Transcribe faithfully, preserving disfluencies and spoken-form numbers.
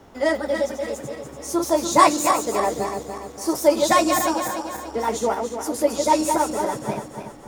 Source jaillissante de la vie, source jaillissante de la joie, source jaillissante de la paix.